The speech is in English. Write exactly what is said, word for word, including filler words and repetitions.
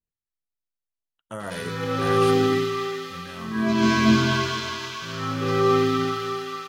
All right, Ashley, and now.